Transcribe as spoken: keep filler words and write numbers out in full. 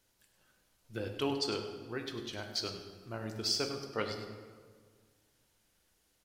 Their daughter, Rachel Jackson, married the seventh President.